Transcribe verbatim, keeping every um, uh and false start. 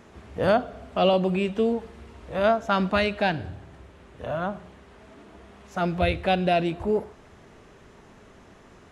Ya, kalau begitu ya sampaikan. Ya. Sampaikan dariku